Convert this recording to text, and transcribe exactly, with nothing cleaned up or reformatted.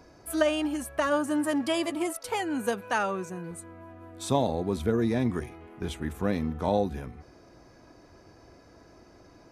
slain his thousands and David his tens of thousands. Saul was very angry. This refrain galled him.